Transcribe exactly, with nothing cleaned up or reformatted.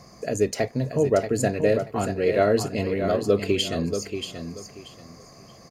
as a technical, as a technical representative, representative on radars, on radars in remote locations. locations.